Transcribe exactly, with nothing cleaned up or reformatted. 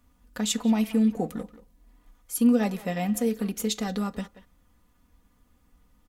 Ca și cum ai fi un cuplu. Singura diferență e că lipsește a doua persoană.